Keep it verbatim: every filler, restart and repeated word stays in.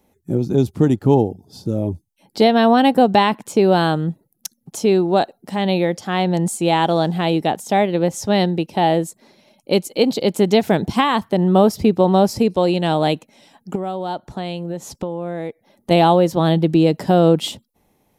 it was it was pretty cool. So, Jim, I want to go back to um to what kind of your time in Seattle and how you got started with swim, because it's it's a different path than most people. Most people, you know, like grow up playing the sport. They always wanted to be a coach.